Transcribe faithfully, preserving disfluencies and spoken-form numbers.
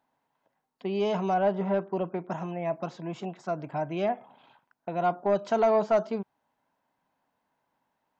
तो ये हमारा जो है पूरा पेपर हमने यहाँ पर सोल्यूशन के साथ दिखा दिया है। अगर आपको अच्छा लगा हो साथी